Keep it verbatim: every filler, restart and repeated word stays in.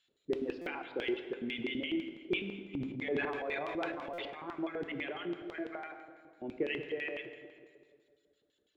به نسبت افزایش می‌بینیم، این گردهمایی‌ها و نمایش‌ها هم ما رو نگران می‌کنه و ممکنه که